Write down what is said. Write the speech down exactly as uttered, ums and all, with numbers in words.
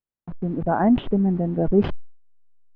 Nach dem übereinstimmenden Bericht